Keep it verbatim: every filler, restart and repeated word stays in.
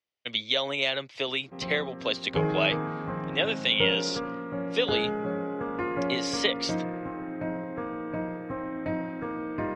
going to be yelling at them. Philly, terrible place to go play. And the other thing is, Philly is sixth